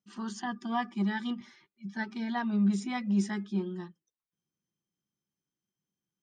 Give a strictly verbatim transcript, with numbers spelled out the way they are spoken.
glifosatoak eragin ditzakeela minbiziak gizakiengan.